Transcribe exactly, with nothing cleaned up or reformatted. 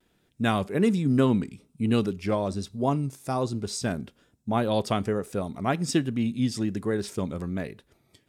Now, if any of you know me, you know that Jaws is one thousand percent my all-time favorite film, and I consider it to be easily the greatest film ever made.